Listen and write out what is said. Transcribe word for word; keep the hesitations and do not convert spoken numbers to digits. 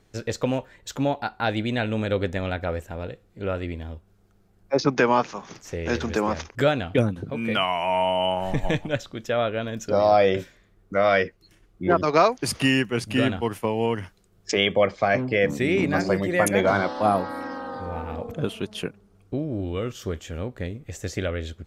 Es, es como, es como adivina el número que tengo en la cabeza, ¿vale? Lo he adivinado. Es un temazo. Sí, es un temazo. Gunna. Gunna. Okay. No. No escuchaba Gunna en su vida. No hay. No hay. ¿Me ha tocado? Skip, skip, Gunna. Por favor. Sí, porfa, es que sí, no soy muy fan de Gunna. Wow. Wow. El Switcher. Uh, el Switcher, ok. Este sí lo habréis escuchado.